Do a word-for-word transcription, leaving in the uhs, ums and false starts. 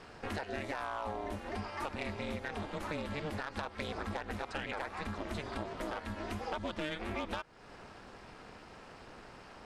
จัดระยาวประเพณีนั้นทุกปีที่ลุ่มน้ำตาปีเหมือนกันนะครับจะมีการขึ้นของชิงของครับแล้วพูดถึงลุ่มน้ำ